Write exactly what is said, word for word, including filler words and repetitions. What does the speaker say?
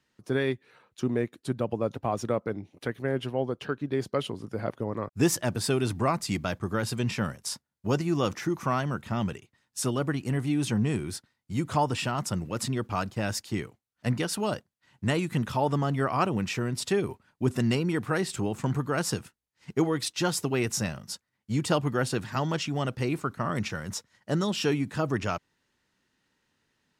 today to make to double that deposit up and take advantage of all the Turkey Day specials that they have going on. This episode is brought to you by Progressive Insurance. Whether you love true crime or comedy, celebrity interviews or news, you call the shots on what's in your podcast queue. And guess what? Now you can call them on your auto insurance too with the Name Your Price tool from Progressive. It works just the way it sounds. You tell Progressive how much you want to pay for car insurance, and they'll show you coverage options.